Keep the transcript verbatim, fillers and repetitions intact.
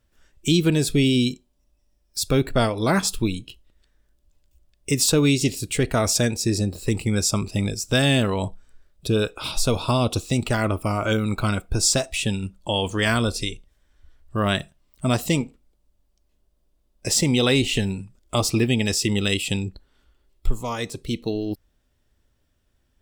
even as we spoke about last week, it's so easy to trick our senses into thinking there's something that's there, or to so hard to think out of our own kind of perception of reality, right? And I think a simulation, us living in a simulation, provides people